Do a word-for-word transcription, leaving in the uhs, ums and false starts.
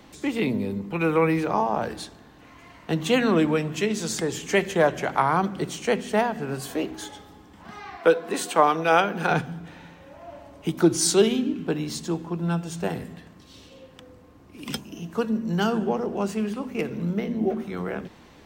spitting and put it on his eyes. And generally when Jesus says, stretch out your arm, it's stretched out and it's fixed. But this time, no, no. He could see, but he still couldn't understand. He, he couldn't know what it was he was looking at. Men walking around.